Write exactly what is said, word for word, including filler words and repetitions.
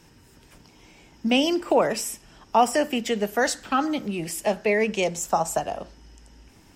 Main Course also featured the first prominent use of Barry Gibb's falsetto.